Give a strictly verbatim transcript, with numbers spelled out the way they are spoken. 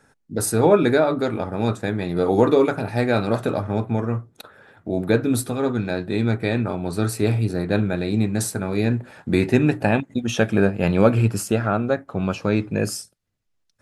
بس هو اللي جه اجر الاهرامات، فاهم يعني بقى. وبرضه اقول لك على حاجه، انا رحت الاهرامات مره، وبجد مستغرب ان قد ايه مكان او مزار سياحي زي ده لملايين الناس سنويا بيتم التعامل فيه بالشكل ده. يعني واجهه السياحه عندك هم شويه ناس